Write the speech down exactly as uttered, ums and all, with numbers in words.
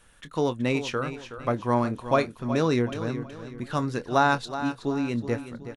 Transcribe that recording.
of nature, by growing quite familiar to him, becomes at last equally indifferent.